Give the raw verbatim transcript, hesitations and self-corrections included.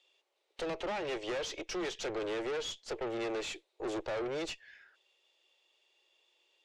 to naturalnie wiesz i czujesz, czego nie wiesz, co powinieneś uzupełnić.